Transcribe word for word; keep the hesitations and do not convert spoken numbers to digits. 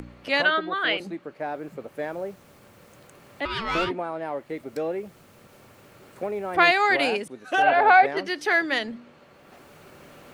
Get online. Four-sleeper cabin for the family. forty mile an hour capability. twenty-nine priorities that are hard down. to determine.